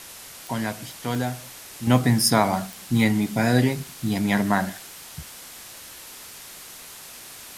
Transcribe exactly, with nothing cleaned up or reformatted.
Con la pistola no pensaba ni en mi padre ni en mi hermana.